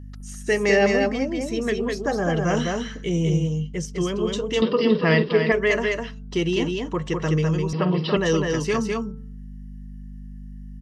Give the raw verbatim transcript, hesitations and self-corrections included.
Se me Se da me muy da muy bien y bien sí, y me sí, me gusta, la gusta, la verdad. verdad. Eh, Eh, estuve estuve mucho mucho tiempo sin tiempo saber sin qué saber qué carrera carrera quería, quería, porque porque también me también gusta me gusta mucho la mucho la educación. educación.